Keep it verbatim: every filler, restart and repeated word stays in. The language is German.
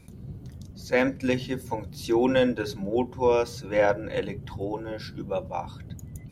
Sämtliche Funktionen des Motors werden elektronisch überwacht.